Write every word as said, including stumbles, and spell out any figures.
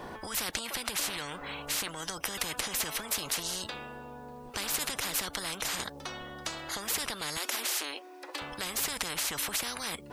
五彩缤纷的市容是摩洛哥的特色风景之一。白色的卡萨布兰卡，红色的马拉喀什，蓝色的舍夫沙万